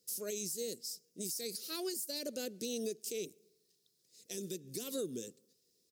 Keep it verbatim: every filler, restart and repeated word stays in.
phrase is. And you say, how is that about being a king? And the government